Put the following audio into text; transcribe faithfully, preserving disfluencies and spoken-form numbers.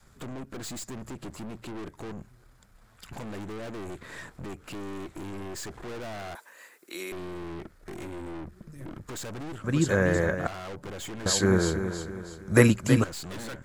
muy persistente que tiene que ver con, con la idea de, de que eh, se pueda eh, eh, pues abrir, abrir pues, eh, a operaciones eh, delictivas, ¿no?